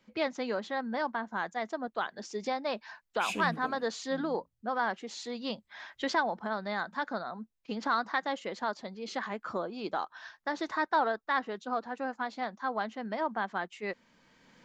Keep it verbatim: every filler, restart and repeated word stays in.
变成有些人没有办法在这么短的时间内转适应过来。换他们的思嗯路，没有办法去适应。就像我朋友那样，他可能平常他在学校成绩是还可以的，但是他到了大学之后，他就会发现他完全没有办法去